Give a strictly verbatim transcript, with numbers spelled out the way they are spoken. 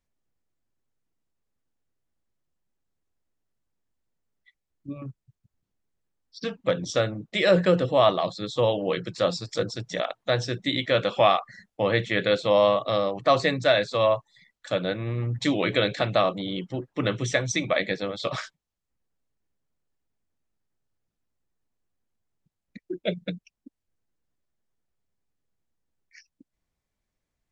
嗯，是本身第二个的话，老实说，我也不知道是真是假。但是第一个的话，我会觉得说，呃，我到现在来说，可能就我一个人看到，你不不能不相信吧，应该这么说。